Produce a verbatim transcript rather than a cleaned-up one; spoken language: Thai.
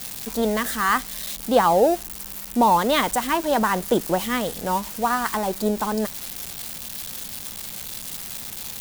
กินนะคะเดี๋ยวหมอเนี่ยจะให้พยาบาลติดไว้ให้เนาะว่าอะไรกินตอนไหน